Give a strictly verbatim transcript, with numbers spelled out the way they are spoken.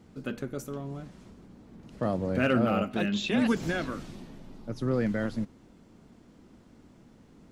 That took us the wrong way? Probably. Better oh, not have been. We would never. That's really embarrassing.